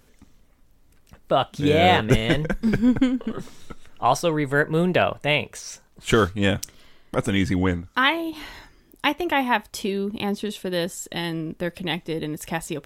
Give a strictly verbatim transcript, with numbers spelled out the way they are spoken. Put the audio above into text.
Fuck yeah, yeah. man. Also, Revert Mundo. Thanks. Sure, yeah. That's an easy win. I I think I have two answers for this, and they're connected, and it's Cassiopeia